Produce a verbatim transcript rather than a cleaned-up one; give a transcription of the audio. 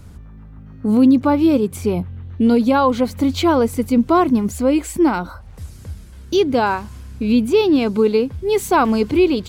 Вы не поверите, но я уже встречалась с этим парнем в своих снах. И да, видения были не самые приличные.